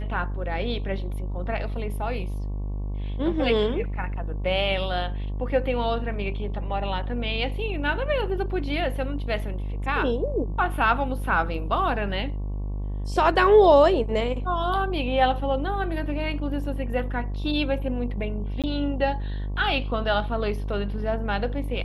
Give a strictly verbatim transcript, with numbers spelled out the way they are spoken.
tá por aí pra gente se encontrar? Eu falei só isso. Não uhum. falei que eu ia ficar na casa dela, porque eu tenho uma outra amiga que mora lá também. Assim, nada a ver, às vezes eu podia, se eu não tivesse onde ficar, Sim. passava, almoçava e ia embora, né? Só dar um oi, né? Ó, amiga, e ela falou, não, amiga, inclusive se você quiser ficar aqui, vai ser muito bem-vinda. Aí, quando ela falou isso toda entusiasmada, eu pensei,